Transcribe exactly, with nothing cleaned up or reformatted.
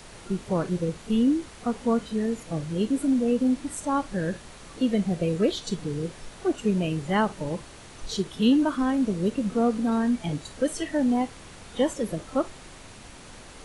before either king or courtiers or ladies-in-waiting could stop her, even had they wished to do it, which remains doubtful. She came behind the wicked Grognon and twisted her neck just as a cook